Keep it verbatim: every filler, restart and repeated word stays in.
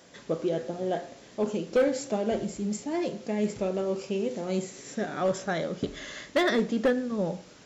Popiah toilet. Okay, girls' toilet is inside, guys' toilet okay, that one is outside okay. Then I didn't know